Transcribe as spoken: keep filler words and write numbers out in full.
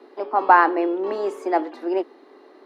ni kwamba amemiss na vitu vingine.